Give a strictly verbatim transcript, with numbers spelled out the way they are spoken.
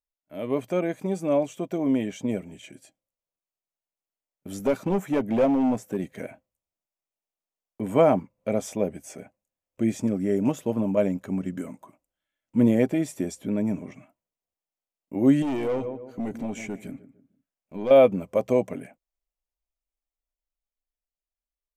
А во-вторых, не знал, что ты умеешь нервничать». Вздохнув, я глянул на старика. «Вам расслабиться», — пояснил я ему, словно маленькому ребенку. «Мне это, естественно, не нужно». «Уел», — хмыкнул Щекин. «Ладно, потопали».